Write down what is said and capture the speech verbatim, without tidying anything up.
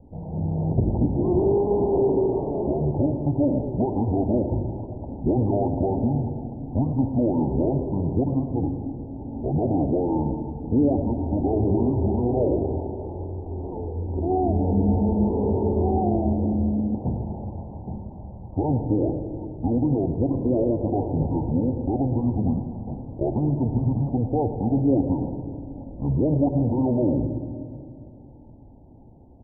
One yard parking, three destroyers launched in twenty-eight minutes. Another wired four ships were down the waves within an hour. Transport, building on twenty-four hour production schedules seven days a week, are being completed even faster than warships. In one working day alone,